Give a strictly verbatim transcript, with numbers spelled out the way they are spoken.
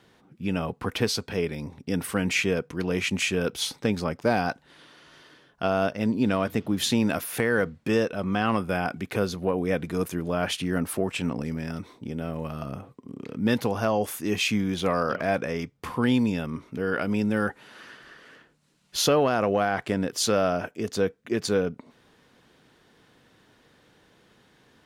you know, participating in friendship, relationships, things like that. Uh, and, you know, I think we've seen a fair bit amount of that because of what we had to go through last year, unfortunately, man. You know, uh, mental health issues are at a premium. They're, I mean, they're so out of whack, and it's, uh, it's a, it's a,